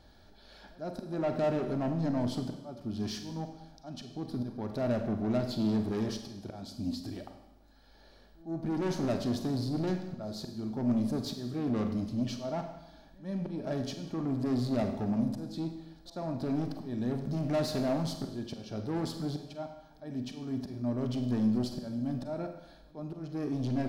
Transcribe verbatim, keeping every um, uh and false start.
dată de la care în o mie nouă sute patruzeci și unu a început deportarea populației evreiești în Transnistria. Cu prilejul acestei zile, la sediul Comunității Evreilor din Timișoara, membrii ai Centrului de Zi al Comunității s-au întâlnit cu elevi din clasele a unsprezecea și a douăsprezecea ai Liceului Tehnologic de Industrie Alimentară, conduși de inginer